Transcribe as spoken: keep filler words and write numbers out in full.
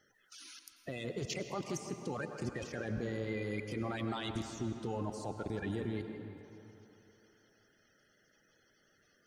Eh, e c'è qualche settore che ti piacerebbe, che non hai mai vissuto, non so, per dire, ieri